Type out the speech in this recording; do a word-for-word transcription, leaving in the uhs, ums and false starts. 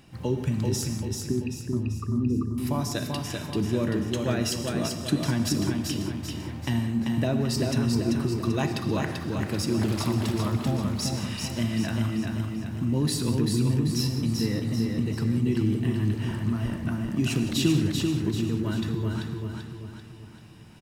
Open this faucet with water twice, twice, two times a week. And that was the time we could collect water because it would come to our homes. And, and uh, most of the women in the, in the, in the community and my, uh, usually children, children would be the ones who